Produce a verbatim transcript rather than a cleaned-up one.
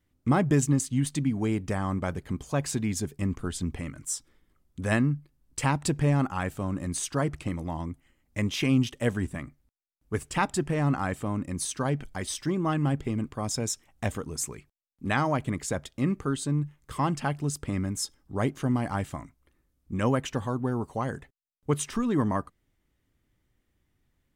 My business used to be weighed down by the complexities of in-person payments. Then, Tap to Pay on iPhone and Stripe came along and changed everything. With Tap to Pay on iPhone and Stripe, I streamlined my payment process effortlessly. Now I can accept in-person, contactless payments right from my iPhone. No extra hardware required. What's truly remarkable